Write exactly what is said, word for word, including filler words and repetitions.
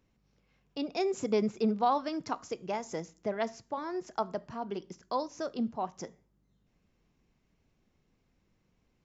In incidents involving toxic gases, the response of the public is also important.